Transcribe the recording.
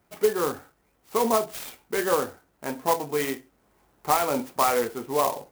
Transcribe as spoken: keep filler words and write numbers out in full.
bigger, so much bigger, and probably Thailand spiders as well.